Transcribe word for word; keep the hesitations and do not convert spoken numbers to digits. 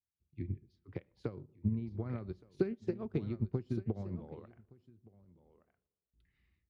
You can, okay, so you need one other. So you say, okay, you can push this bowling ball around.